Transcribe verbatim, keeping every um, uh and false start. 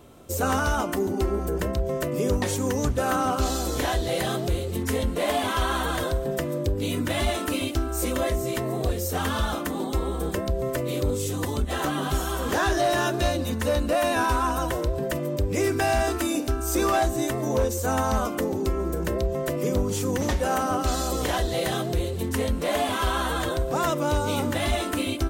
Sababu ni ushuhuda, yale amenitendea ni mengi siwezi kuhesabu. Ni ushuhuda, yale amenitendea ni mengi siwezi kuhesabu. Ni ushuhuda, yale amenitendea Baba ni mengi